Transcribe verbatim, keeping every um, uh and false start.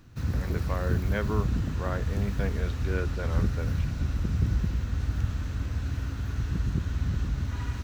And if I never write anything as good, then I'm finished.